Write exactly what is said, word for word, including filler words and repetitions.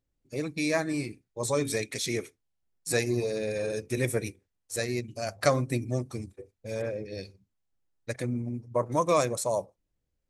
هيلغي يعني وظائف زي الكاشير، زي الدليفري، زي الاكاونتنج ممكن. آه، لكن برمجه هيبقى صعب.